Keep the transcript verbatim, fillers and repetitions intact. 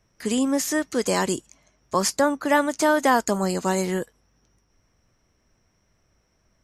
クリームスープであり、ボストンクラムチャウダーとも呼ばれる。